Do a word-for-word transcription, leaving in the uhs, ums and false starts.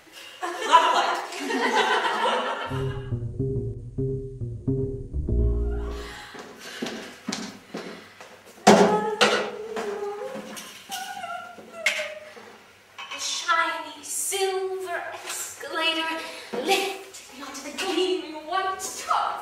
Not quite. Shiny silver escalator lift me onto the gleaming white top.